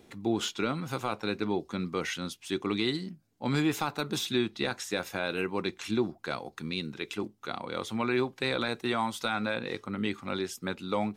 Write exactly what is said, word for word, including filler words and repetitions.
Boström författade till boken Börsens psykologi, om hur vi fattar beslut i aktieaffärer, både kloka och mindre kloka. Och jag som håller ihop det hela heter Jan Sterner, ekonomijournalist med ett långt